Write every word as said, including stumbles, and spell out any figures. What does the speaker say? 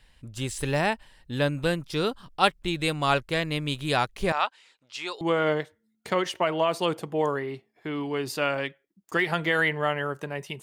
जिसलै लंदन च हट्टी दे मालकै ने मिगी आखेआ जे ओह् coached by Laszlo Tabori, who was a great Hungarian runner of the nineteen